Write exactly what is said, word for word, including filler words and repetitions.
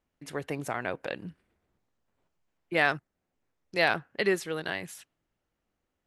where things aren't open. Yeah. Yeah. It is really nice.